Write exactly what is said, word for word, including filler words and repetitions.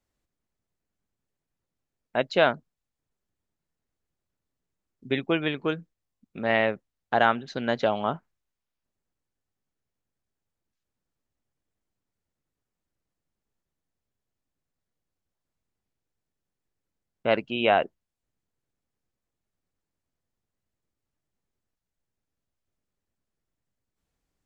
अच्छा। बिल्कुल बिल्कुल, मैं आराम से सुनना चाहूंगा। घर की याद।